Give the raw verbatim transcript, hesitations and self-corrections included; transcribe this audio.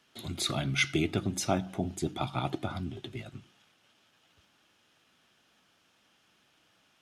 und zu einem späteren Zeitpunkt separat behandelt werden.